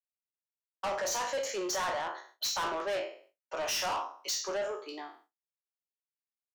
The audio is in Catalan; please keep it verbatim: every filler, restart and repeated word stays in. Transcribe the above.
El que s'ha fet fins ara està molt bé, però això és pura rutina.